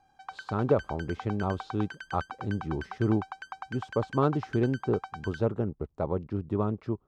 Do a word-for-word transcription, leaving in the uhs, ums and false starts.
سانجا foundation ناوٕ سۭتۍ اکھ این جی او شروٗع یُس پسماندٕ شُرٮ۪ن تہٕ بُزرگن پٮ۪ٹھ توجہ دِوان چھُ